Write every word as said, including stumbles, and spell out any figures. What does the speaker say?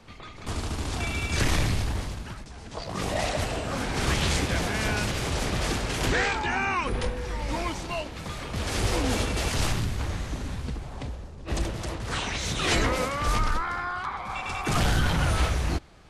Man down! Throwing smoke!